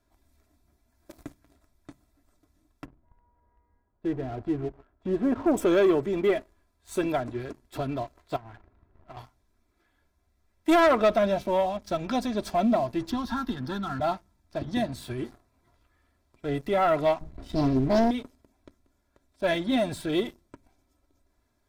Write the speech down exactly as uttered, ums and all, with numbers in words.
这一点要记住，脊椎后水位有病变，深感觉传导障碍啊。第二个，大家说整个这个传导的交叉点在哪儿呢？在咽髓。所以第二个像胃在咽髓